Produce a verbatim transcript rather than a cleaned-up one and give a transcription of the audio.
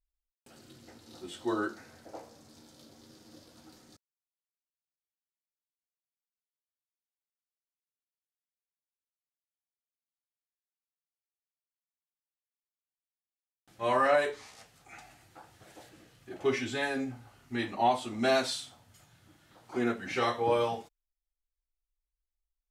the squirt. All right, it pushes in, made an awesome mess. Clean up your shock oil.